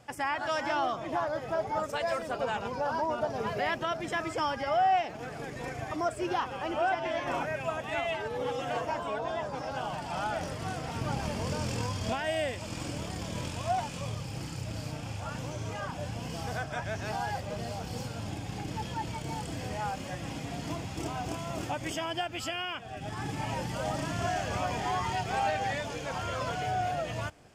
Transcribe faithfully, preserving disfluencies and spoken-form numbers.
side हो जाओ जोड़ सकदा रे तो पीछे पीछे हो जाओ ओए मोसी गया इन पीछे भाई और पीछे आ जा पीछे